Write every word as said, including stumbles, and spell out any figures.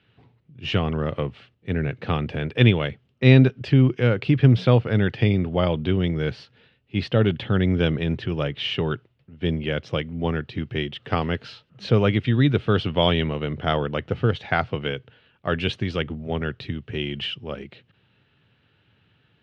genre of internet content. Anyway, and to uh, keep himself entertained while doing this, he started turning them into like short vignettes, like one or two page comics. So like if you read the first volume of Empowered, like the first half of it are just these like one or two page like